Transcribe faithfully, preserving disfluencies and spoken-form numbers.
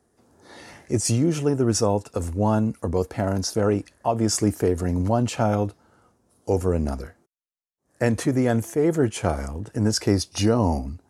It's usually the result of one or both parents very obviously favoring one child over another. And to the unfavored child, in this case Joan,